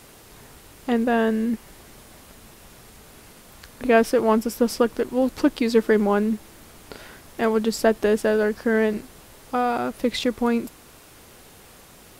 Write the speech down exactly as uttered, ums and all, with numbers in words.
And then I guess it wants us to select it. We'll click user frame one and we'll just set this as our current uh, fixture point.